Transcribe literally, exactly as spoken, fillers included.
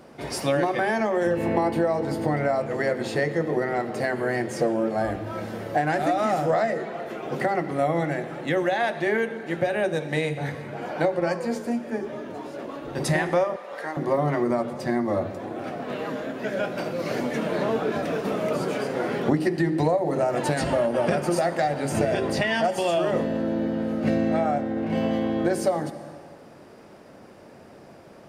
Slurring. My man over here from Montreal just pointed out that we have a shaker, but we don't have a tambourine, so we're lame. And I think ah. he's right. We're kind of blowing it. You're rad, dude. You're better than me. No, but I just think that... The tambo? We're kind of blowing it without the tambo. We could do blow without a tambo, though. That's what that guy just said. The tambo. That's true. Uh, this song's